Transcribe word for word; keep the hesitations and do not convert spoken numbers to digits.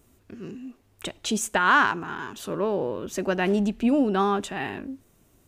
Mhmm, cioè ci sta, ma solo se guadagni di più, no, cioè